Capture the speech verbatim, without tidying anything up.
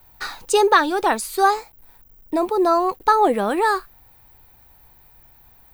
肩膀有点酸，能不能帮我揉揉？